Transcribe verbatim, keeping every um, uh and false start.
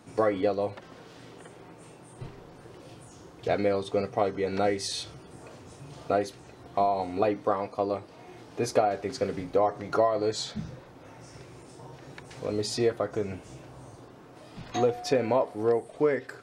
bright yellow. That male is going to probably be a nice, nice um, light brown color. This guy I think is going to be dark regardless. Let me see if I can lift him up real quick.